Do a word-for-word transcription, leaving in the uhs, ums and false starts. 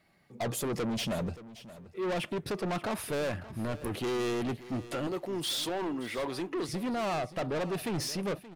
Absolutamente nada. Eu acho que ele precisa tomar café, né? Porque ele anda com sono nos jogos, inclusive na tabela defensiva.